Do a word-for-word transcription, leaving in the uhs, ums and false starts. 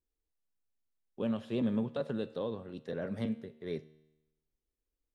Bueno, sí, a mí me gusta hacer de todo, literalmente. De